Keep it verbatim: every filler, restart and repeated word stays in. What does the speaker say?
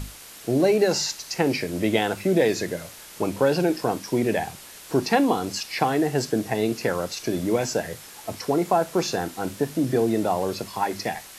The latest tension began a few days ago when President Trump tweeted out, "For ten months, China has been paying tariffs to the U S A of twenty-five percent on fifty billion dollars of high tech,